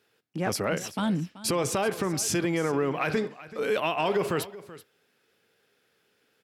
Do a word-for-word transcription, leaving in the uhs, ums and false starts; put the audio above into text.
Yeah, that's right. It's fun. So aside from sitting in a room, I think I'll go first.